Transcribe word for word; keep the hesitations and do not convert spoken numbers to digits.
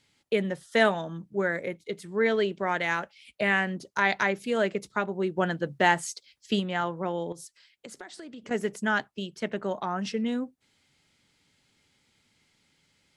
in the film where it, it's really brought out. And I, I feel like it's probably one of the best female roles, especially because it's not the typical ingenue.